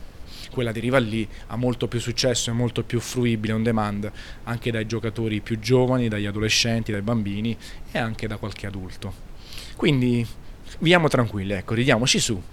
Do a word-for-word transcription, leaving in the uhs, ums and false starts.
quella deriva lì ha molto più successo, è molto più fruibile on demand anche dai giocatori più giovani, dagli adolescenti, dai bambini e anche da qualche adulto. Quindi viviamo tranquilli, ecco, ridiamoci su